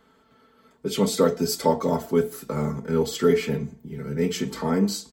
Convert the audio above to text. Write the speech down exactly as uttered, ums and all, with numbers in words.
I just want to start this talk off with uh, an illustration. You know, in ancient times,